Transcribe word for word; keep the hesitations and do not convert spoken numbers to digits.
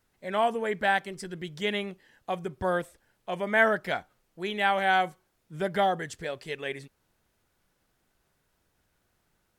and all the way back into the beginning of the birth of America. We now have the Garbage Pail Kid, ladies and